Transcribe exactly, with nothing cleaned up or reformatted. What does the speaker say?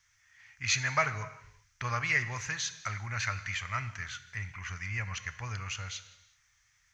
Y sin embargo, todavía hay voces, algunas altisonantes e incluso diríamos que poderosas,